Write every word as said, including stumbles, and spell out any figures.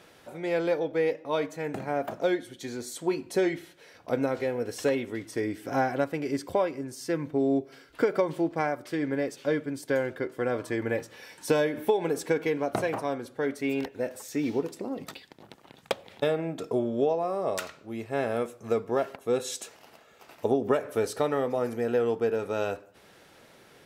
For me a little bit, I tend to have oats, which is a sweet tooth. I'm now going with a savoury tooth, uh, and I think it is quite in simple. Cook on full power for two minutes, open, stir and cook for another two minutes. So four minutes cooking, about the same time as protein. Let's see what it's like. And voila, we have the breakfast of all breakfast. Kind of reminds me a little bit of a